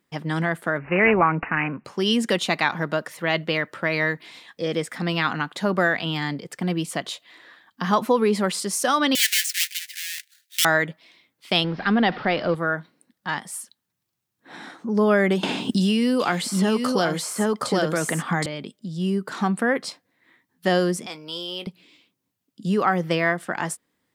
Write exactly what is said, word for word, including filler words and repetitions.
have known her for a very long time. Please go check out her book, Threadbare Prayer. It is coming out in October, and it's going to be such a helpful resource to so many hard things. I'm going to pray over us. Lord, you are so you close, are so close to the brokenhearted. You comfort those in need. You are there for us.